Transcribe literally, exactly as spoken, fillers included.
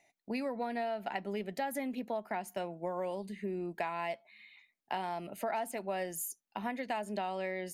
we were one of, I believe, a dozen people across the world who got, um, for us, it was one hundred thousand dollars